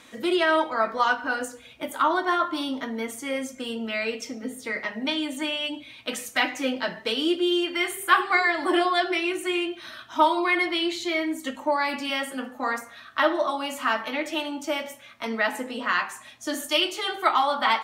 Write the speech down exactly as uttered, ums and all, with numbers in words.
a video or a blog post. It's all about being a Missus, being married to Mister Amazing, expecting a baby this summer, Little Amazing, home renovations, decor ideas, and of course, I will always have entertaining tips and recipe hacks. So stay tuned for all of that.